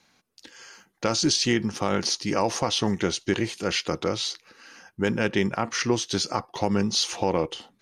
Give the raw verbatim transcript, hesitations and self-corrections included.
Das ist jedenfalls die Auffassung des Berichterstatters, wenn er den Abschluss des Abkommens fordert.